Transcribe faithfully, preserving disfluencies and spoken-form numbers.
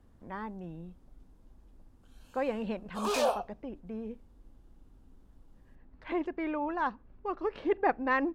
ด้านนี้ก็ยังเห็นทำตัวปกติดีใครจะไปรู้ล่ะว่าเขาคิดแบบนั้น